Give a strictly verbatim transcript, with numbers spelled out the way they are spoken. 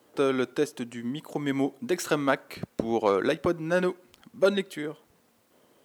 le test du micro-mémo d'Extreme Mac pour l'iPod Nano. Bonne lecture.